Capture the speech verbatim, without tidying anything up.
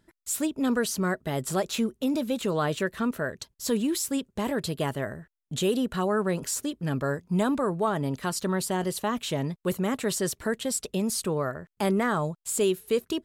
Sleep Number Smart Beds let you individualize your comfort, so you sleep better together. J D Power ranks Sleep Number number one in customer satisfaction with mattresses purchased in-store. And now, save fifty